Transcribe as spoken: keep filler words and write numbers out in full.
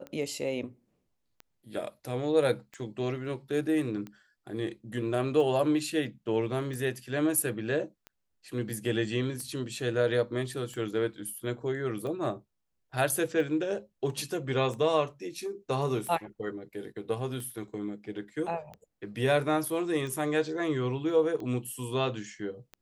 yaşayayım? Ya tam olarak çok doğru bir noktaya değindin. Hani gündemde olan bir şey doğrudan bizi etkilemese bile şimdi biz geleceğimiz için bir şeyler yapmaya çalışıyoruz. Evet, üstüne koyuyoruz ama her seferinde o çıta biraz daha arttığı için daha da Ay, üstüne koymak gerekiyor. Daha da üstüne koymak gerekiyor. evet. E, Bir yerden sonra da insan gerçekten yoruluyor ve umutsuzluğa düşüyor.